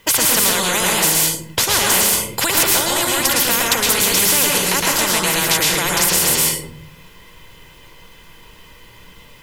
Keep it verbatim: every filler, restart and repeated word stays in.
It's a similar brand. Plus, Quince only works with factories that use safe, ethical manufacturing practices.